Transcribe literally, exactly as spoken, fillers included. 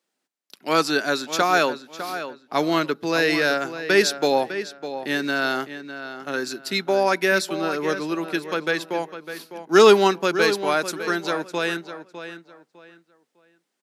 Well, as a, as a, well, child, as a child, I wanted to play, wanted to play uh, baseball, uh, baseball in, uh, in uh, uh, is it T-ball, I guess, when the, where the little kids play baseball? Really wanted to play really baseball. I had some friends that were playing.